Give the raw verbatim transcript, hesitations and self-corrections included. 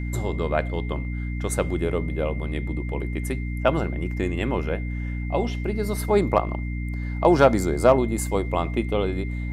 rozhodovať o tom, čo sa bude robiť alebo nebudú politici. Samozrejme, nikto iný nemôže. A už príde so svojím plánom. A už avizuje za ľudí svoj plán, títo ľudí.